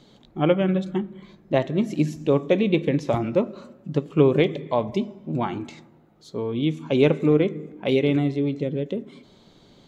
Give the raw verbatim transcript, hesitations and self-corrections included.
All of you understand? That means it totally depends on the, the flow rate of the wind. So if higher flow rate, higher energy will generate,